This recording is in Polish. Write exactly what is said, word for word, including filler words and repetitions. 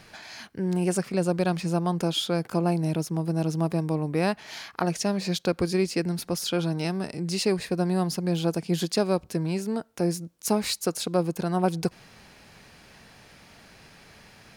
Ja za chwilę zabieram się za montaż kolejnej rozmowy na Rozmawiam, bo lubię, ale chciałam się jeszcze podzielić jednym spostrzeżeniem. Dzisiaj uświadomiłam sobie, że taki życiowy optymizm to jest coś, co trzeba wytrenować do